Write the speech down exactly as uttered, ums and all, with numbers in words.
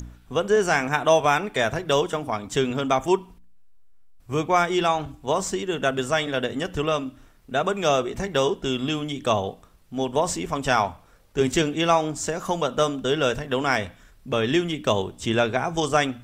vẫn dễ dàng hạ đo ván kẻ thách đấu trong khoảng chừng hơn ba phút. Vừa qua Y Long, võ sĩ được đặt biệt danh là đệ nhất Thiếu Lâm, đã bất ngờ bị thách đấu từ Lưu Nhị Cẩu, một võ sĩ phong trào. Tưởng chừng Y Long sẽ không bận tâm tới lời thách đấu này, bởi Lưu Nhị Cẩu chỉ là gã vô danh